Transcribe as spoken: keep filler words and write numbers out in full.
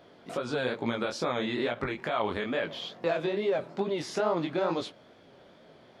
fazer a recomendação e aplicar os remédios? Haveria punição, digamos,